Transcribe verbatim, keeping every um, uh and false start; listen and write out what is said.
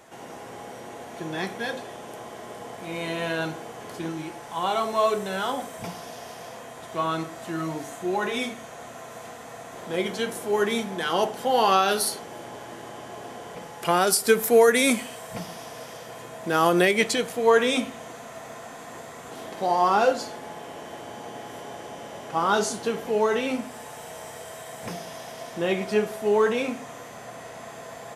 connected, and it's in the auto mode now. It's gone through forty, negative forty, now a pause, positive forty, now negative forty, pause, positive forty, negative forty,